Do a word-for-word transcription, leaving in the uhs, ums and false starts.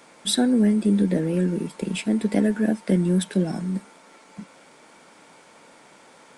Thomson went into the railway station to telegraph the news to London.